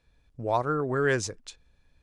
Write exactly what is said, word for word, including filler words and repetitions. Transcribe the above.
Water, where is it?